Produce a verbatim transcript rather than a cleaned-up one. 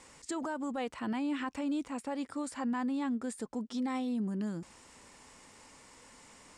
जौगाबोबाय थानाय हाथाइनि थासारिखौ साननानै आं गोसोखौ गिनाय मोनो।